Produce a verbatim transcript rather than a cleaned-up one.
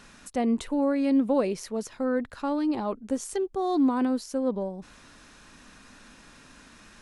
stentorian voice was heard calling out the simple monosyllable.